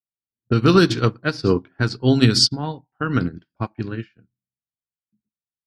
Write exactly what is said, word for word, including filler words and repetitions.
The village of Essoke has only a small permanent population.